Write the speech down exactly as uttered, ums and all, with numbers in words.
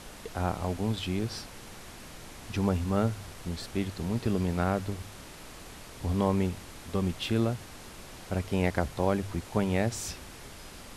há alguns dias de uma irmã, um espírito muito iluminado, por nome Domitila, para quem é católico e conhece